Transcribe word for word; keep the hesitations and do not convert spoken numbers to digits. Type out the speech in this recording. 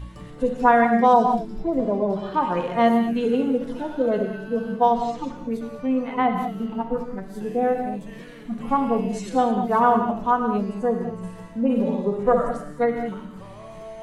The firing ball pointed a little high, and the aim was calculated with the ball struck the extreme edge of the upper crest of the barricade, and crumbled the stone down upon the insurgents, mingled with bursts of grape